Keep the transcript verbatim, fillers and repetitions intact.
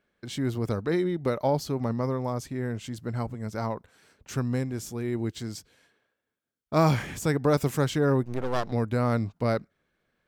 she was with our baby, but also my mother-in-law's here, and she's been helping us out tremendously, which is, uh, it's like a breath of fresh air. We can get a lot more done, but